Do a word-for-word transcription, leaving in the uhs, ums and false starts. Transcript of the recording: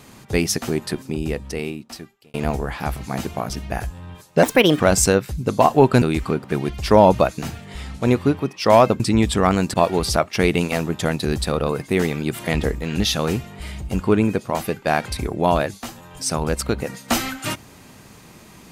Basically, it took me a day to gain over half of my deposit back. That's pretty impressive. The bot will continue you click the withdraw button. When you click withdraw, the continue to run until the bot will stop trading and return to the total Ethereum you've entered initially, including the profit back to your wallet. So let's click it.